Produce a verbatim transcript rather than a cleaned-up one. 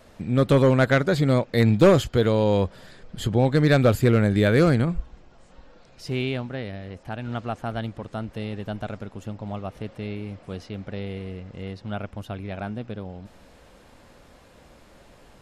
no toda una carta, sino en dos, pero supongo que mirando al cielo en el día de hoy, ¿no? Sí, hombre, estar en una plaza tan importante, de tanta repercusión como Albacete, pues siempre es una responsabilidad grande, pero